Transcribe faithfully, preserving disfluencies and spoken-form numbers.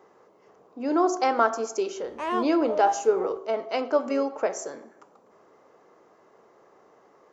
Eunos M R T Station, New Industrial Road and Anchorvale Crescent.